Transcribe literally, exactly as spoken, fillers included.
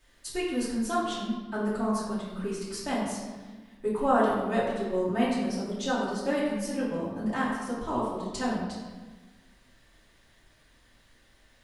Conspicuous consumption and the consequent increased expense required in reputable maintenance of a child is very considerable and acts as a powerful deterrent.